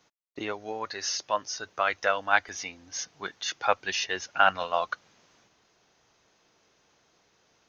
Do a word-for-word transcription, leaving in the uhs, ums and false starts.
The award is sponsored by Dell Magazines, which publishes Analog.